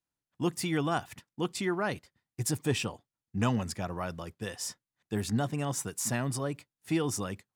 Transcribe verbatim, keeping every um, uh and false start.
Look to your left. Look to your right. It's official. No one's got a ride like this. There's nothing else that sounds like, feels like,